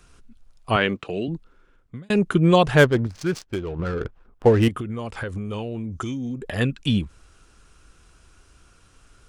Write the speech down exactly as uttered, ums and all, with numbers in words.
I am told, man could not have existed on earth, for he could not have known good and evil.